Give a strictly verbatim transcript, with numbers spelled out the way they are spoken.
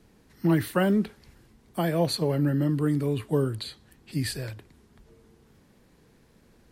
"My friend, I also am remembering those words," he said.